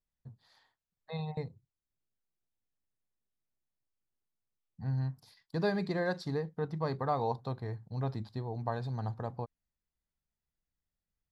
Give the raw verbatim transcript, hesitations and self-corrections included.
Eh, Ujú. Yo también me quiero ir a Chile, pero tipo ahí para agosto, que un ratito, tipo un par de semanas para poder.